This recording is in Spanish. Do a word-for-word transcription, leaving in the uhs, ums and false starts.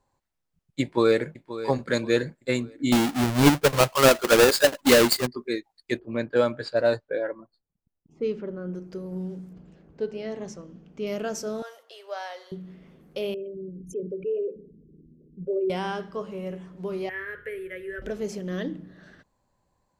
y poder, y poder comprender e, y, y unirte más con la naturaleza, y ahí siento que, que tu mente va a empezar a despegar más. Sí, Fernando, tú, tú tienes razón. Tienes razón, igual eh, siento que voy a coger, voy a pedir ayuda profesional